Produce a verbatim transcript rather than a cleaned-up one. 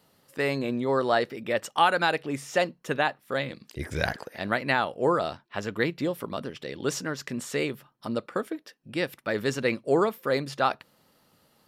thing in your life, it gets automatically sent to that frame. Exactly. And right now, Aura has a great deal for Mother's Day. Listeners can save on the perfect gift by visiting aura frames dot com.